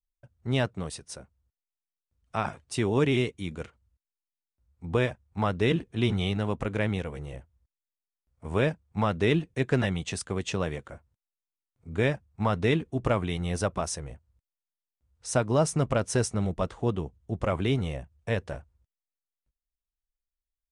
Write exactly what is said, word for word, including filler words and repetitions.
не относится. А. Теория игр. Б. Модель линейного программирования. В. Модель экономического человека. Г. Модель управления запасами. Согласно процессному подходу, управление – это